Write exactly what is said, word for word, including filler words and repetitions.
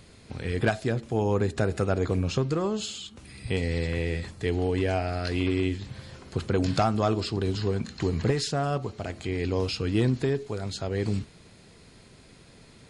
Eh, gracias por estar esta tarde con nosotros. Eh, te voy a ir pues preguntando algo sobre tu empresa, pues para que los oyentes puedan saber un